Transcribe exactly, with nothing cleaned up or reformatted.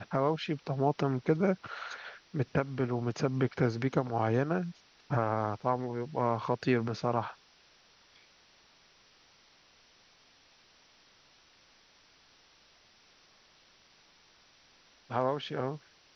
حواوشي بطماطم كده، متبل ومتسبك تسبيكة معينة. آه طعمه بيبقى خطير بصراحة. حواوشي اه.